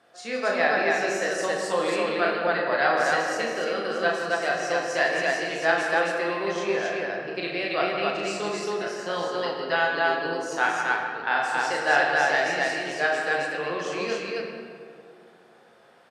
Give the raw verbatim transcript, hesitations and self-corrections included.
Silva realiza sessão solene para comemorar os sessenta anos da Associação Cearense de Gastroenterologia, requerimento a pedido de solicitação do deputado do Sá, a Sociedade Cearense de Gastroenterologia